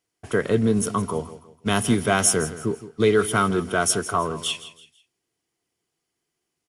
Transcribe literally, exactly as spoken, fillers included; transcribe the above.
after Edmund's uncle, Matthew Vassar, who later founded Vassar College.